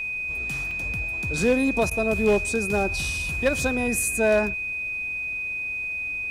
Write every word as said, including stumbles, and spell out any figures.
Jury postanowiło przyznać pierwsze miejsce